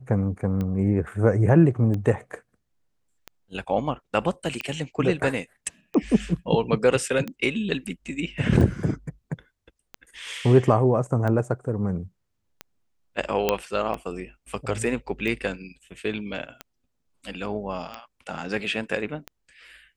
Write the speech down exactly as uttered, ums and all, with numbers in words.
كان كان يخ- يهلك من الضحك. لك عمر ده بطل يكلم كل لا. البنات. اول ما جرس رن الا البت دي. ويطلع هو اصلا هلاس اكتر منه. لا، هو بصراحه فظيع. آه. فكرتني بكوبليه كان في فيلم اللي هو بتاع زكي شان تقريبا.